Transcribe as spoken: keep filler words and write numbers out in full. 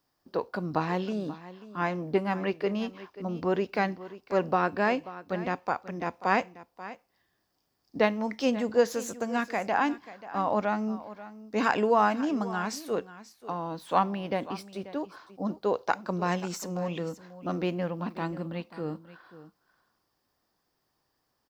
untuk kembali ha, dengan mereka ni memberikan pelbagai pendapat-pendapat, dan mungkin juga sesetengah keadaan uh, orang pihak luar ni mengasut uh, suami dan isteri tu untuk tak kembali semula membina rumah tangga mereka.